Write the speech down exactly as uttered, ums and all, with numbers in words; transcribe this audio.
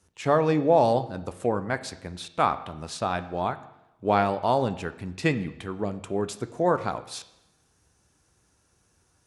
Charlie Wall and the four Mexicans stopped on the sidewalk, while Ollinger continued to run towards the courthouse.